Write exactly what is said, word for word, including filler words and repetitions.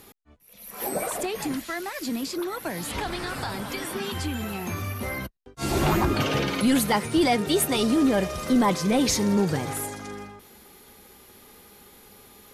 Stay tuned for Imagination Movers, coming up on Disney Junior. Już za chwilę w Disney Junior Imagination Movers.